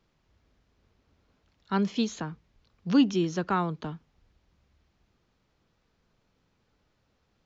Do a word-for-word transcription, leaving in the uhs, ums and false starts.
анфиса выйди из аккаунта